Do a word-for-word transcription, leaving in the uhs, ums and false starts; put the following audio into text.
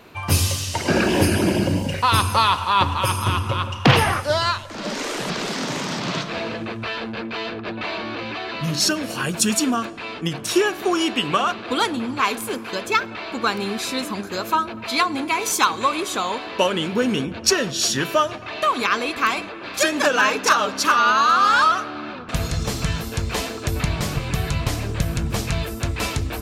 你身怀绝技吗？你天赋异禀吗？不论您来自何家，不管您师从何方，只要您敢小露一手，包您威名震十方。豆芽擂台，真的来找茬。